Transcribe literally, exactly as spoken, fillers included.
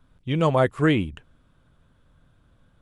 You know my creed.